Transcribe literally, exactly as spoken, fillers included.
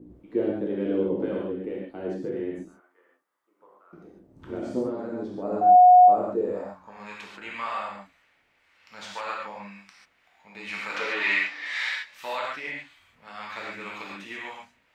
più anche a livello europeo, perché ha esperienza. Questa è una grande squadra, parte, come ho detto prima, una squadra con, con dei giocatori forti, anche a livello collettivo,